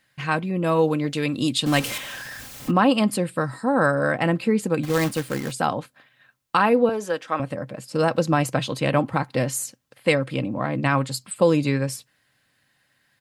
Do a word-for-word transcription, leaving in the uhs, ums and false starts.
How do you know when you're doing each? And like my answer for her, and I'm curious about your answer for yourself. I was a trauma therapist, so that was my specialty. I don't practice therapy anymore. I now just fully do this